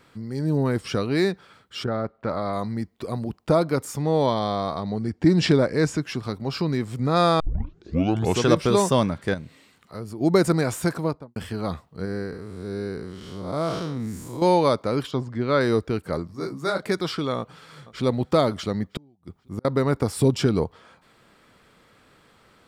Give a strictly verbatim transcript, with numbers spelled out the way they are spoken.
מינימום האפשרי, שהמותג עצמו, המוניטין של העסק שלך, כמו שהוא נבנה, או של הפרסונה, כן. אז הוא בעצם יעשה כבר את המחירה. ואור, התאריך של הסגירה יהיה יותר קל. זה הקטע של המותג, של המיתוג. זה באמת הסוד שלו.